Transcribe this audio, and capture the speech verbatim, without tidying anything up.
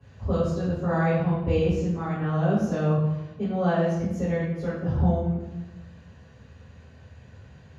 close to the Ferrari home base in Maranello. So Imola is considered sort of the home